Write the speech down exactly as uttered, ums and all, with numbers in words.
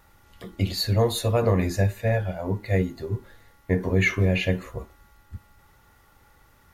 Il se lancera dans les affaires à Hokkaidō, mais pour échouer à chaque fois.